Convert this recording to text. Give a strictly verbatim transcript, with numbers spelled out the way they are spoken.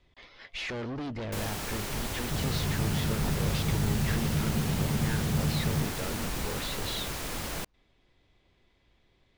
Shortly thereafter, Dietrich's troops were forced to retreat from Vienna by Soviet armed forces.